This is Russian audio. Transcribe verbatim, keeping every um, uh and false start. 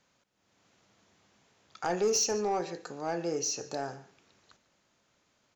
олеся новикова олеся да